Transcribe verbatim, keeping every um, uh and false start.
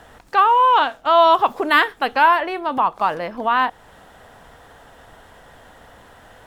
ก็เออขอบคุณนะแต่ก็รีบมาบอกก่อนเลยเพราะว่า